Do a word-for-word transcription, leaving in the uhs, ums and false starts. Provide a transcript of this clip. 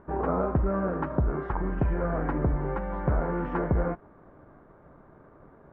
Опять заскучаю, знаешь, это